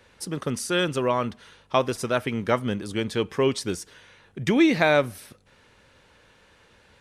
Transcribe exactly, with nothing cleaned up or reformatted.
There's been concerns around how the South African government is going to approach this. Do we have